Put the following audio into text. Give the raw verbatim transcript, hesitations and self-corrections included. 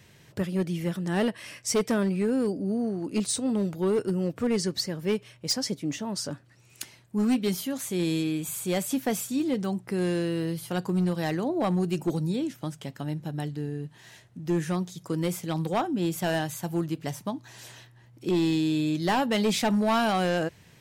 Période hivernale, c'est un lieu où ils sont nombreux, où on peut les observer, et ça c'est une chance. Oui, oui, bien sûr, c'est c'est assez facile. Donc euh, sur la commune d'Orée-Allons, au hameau des Gourniers, je pense qu'il y a quand même pas mal de de gens qui connaissent l'endroit, mais ça ça vaut le déplacement. Et là, ben les chamois euh,